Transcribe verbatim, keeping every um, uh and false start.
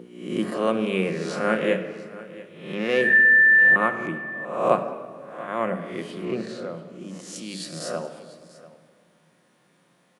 이 community may not be oh, I don't know if you think so. He sees himself